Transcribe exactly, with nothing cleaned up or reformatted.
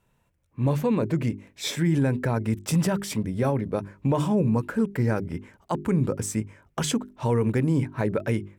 ꯃꯐꯝ ꯑꯗꯨꯒꯤ ꯁ꯭ꯔꯤꯂꯪꯀꯥꯒꯤ ꯆꯤꯟꯖꯥꯛꯁꯤꯡꯗ ꯌꯥꯎꯔꯤꯕ ꯃꯍꯥꯎ ꯃꯈꯜ ꯀꯌꯥꯒꯤ ꯑꯄꯨꯟꯕ ꯑꯁꯤ ꯑꯁꯨꯛ ꯍꯥꯎꯔꯝꯒꯅꯤ ꯍꯥꯏꯕ ꯑꯩ